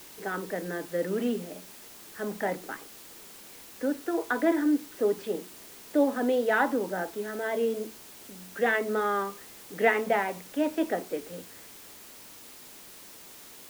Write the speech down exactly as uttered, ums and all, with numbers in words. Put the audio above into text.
काम करना ज़रूरी है, हम कर पाए। दोस्तों, अगर हम सोचें तो हमें याद होगा कि हमारे ग्रैंड माँ, ग्रैंड डैड कैसे करते थे।